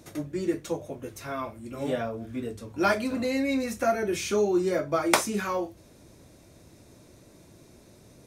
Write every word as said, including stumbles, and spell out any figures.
will be the talk of the town, you know? Yeah, will be the talk of like the town. Like, even they even started the show, yeah, but you see how